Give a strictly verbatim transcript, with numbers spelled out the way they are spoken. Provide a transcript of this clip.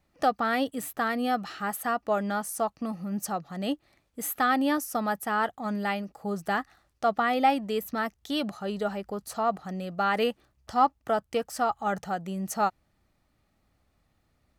तपाईँ स्थानीय भाषा पढ्न सक्नुहुन्छ भने स्थानीय समाचार अनलाइन खोज्दा तपाईँलाई देशमा के भइरहेको छ भन्नेबारे थप प्रत्यक्ष अर्थ दिन्छ।